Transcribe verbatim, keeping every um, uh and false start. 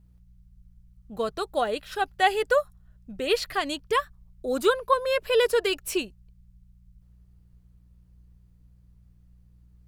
গত কয়েক সপ্তাহে তো বেশ খানিকটা ওজন কমিয়ে ফেলেছো দেখছি!